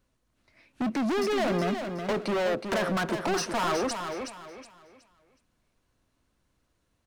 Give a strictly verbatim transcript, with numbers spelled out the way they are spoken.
Οι πηγές λένε ότι ο πραγματικός Φάουστ